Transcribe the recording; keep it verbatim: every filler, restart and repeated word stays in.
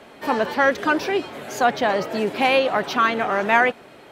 from a third country, such as the U K or China or America.